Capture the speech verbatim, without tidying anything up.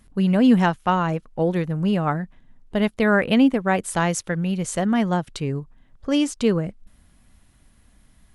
We know you have five, older than we are, but if there are any the right size for me to send my love to, please do it.